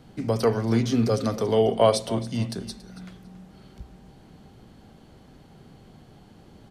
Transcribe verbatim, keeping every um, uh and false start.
but our religion does not allow us to eat it.